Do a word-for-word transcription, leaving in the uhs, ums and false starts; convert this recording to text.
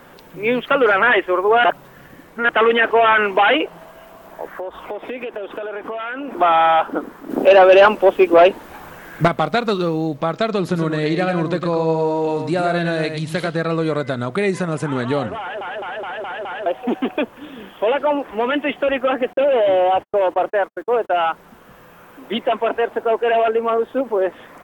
Ni euskaldura naiz, orduan Kataluniakoan bai, pozik eta Euskal Herrikoan, ba, era berean pozik bai. Ba, partartu altzen nuen, iragan urteko diadaren gizakate erraldoi horretan, aukera izan altzen nuen, Jon. Holako momentu historikoak ez du, asko parte hartzeko, eta bitan parte hartzeko aukera baldin baduzu, pues,